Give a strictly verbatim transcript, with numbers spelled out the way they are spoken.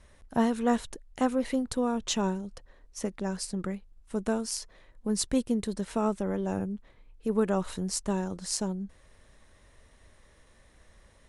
"I have left everything to our child," said Glastonbury, for thus, when speaking to the father alone, he would often style the son.